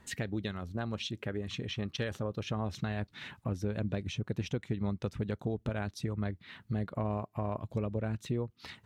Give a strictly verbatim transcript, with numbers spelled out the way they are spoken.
Skype ugyanaz, nem most kevés, és ilyen csereszavatosan használják az embergisőket, és tök, hogy mondtad, hogy a kooperáció, meg, meg a, a, a kollaboráció.